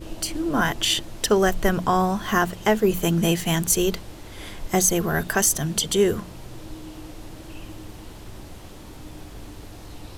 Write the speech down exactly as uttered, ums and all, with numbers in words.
too much to let them all have everything they fancied, as they were accustomed to do.